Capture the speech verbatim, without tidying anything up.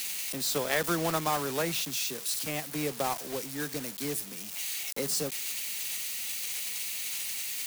And so every one of my relationships can't be about what you're going to give me. It's a